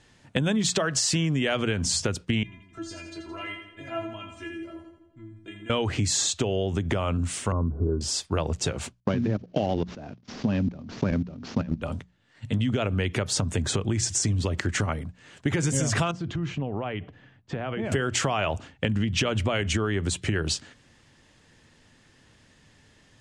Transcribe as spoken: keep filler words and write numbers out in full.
And then you start seeing the evidence that's being presented, right? They have him on video. They know he stole the gun from his relative. Right, they have all of that. Slam dunk, slam dunk, slam dunk. And you got to make up something so at least it seems like you're trying. Because it's yeah. his constitutional right to have a yeah. fair trial and to be judged by a jury of his peers.